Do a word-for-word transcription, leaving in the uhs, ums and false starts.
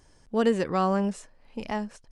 "What is it, Rawlings?" he asked.